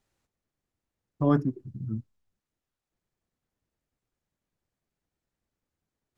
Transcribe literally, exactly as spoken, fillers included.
Thôi thì